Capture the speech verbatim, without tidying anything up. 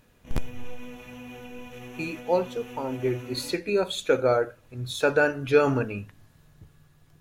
He also founded the city of Stuttgart in southern Germany.